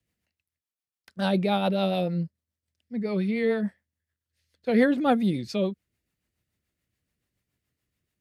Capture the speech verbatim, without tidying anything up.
I got, um let me go here. So here's my view. So